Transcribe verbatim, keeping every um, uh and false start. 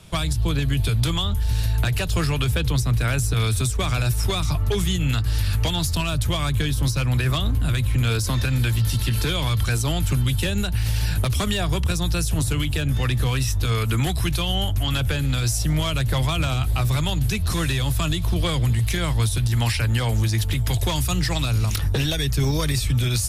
Foire Expo débute demain. À quatre jours de fête, on s'intéresse ce soir à la foire ovine. Pendant ce temps-là, Thouars accueille son salon des vins avec une centaine de viticulteurs présents tout le week-end. Première représentation ce week-end pour les choristes de Montcoutan. En à peine six mois, la chorale a, a vraiment décollé. Enfin, les coureurs ont du cœur ce dimanche à Niort. On vous explique pourquoi en fin de journal. La météo à l'issue de